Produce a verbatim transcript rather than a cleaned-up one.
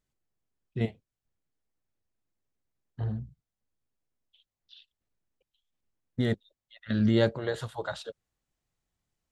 Sí. Ujú. Y en, en el día con la sofocación.